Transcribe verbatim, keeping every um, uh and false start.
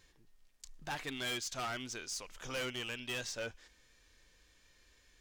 back in those times it was sort of colonial India, so